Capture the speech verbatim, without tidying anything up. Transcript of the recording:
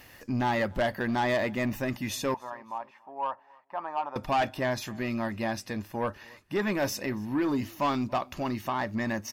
Naya Becker. Naya, again, thank you so very much for coming onto the podcast, for being our guest, and for giving us a really fun about twenty-five minutes